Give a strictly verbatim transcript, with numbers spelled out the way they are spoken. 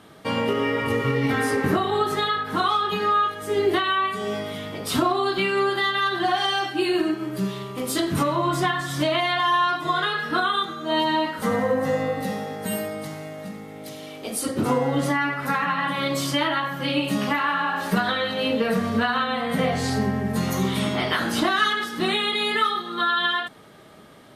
Suppose I called you up tonight and told you that I love you, and suppose I said I wanna come back home, and suppose I cried and said I think I finally learned my lesson, and I'm tired of spending all my